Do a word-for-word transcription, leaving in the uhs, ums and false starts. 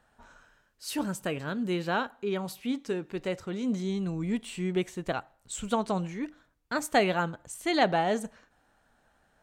sur Instagram déjà, et ensuite peut-être LinkedIn ou YouTube, et cetera. Sous-entendu, Instagram, c'est la base.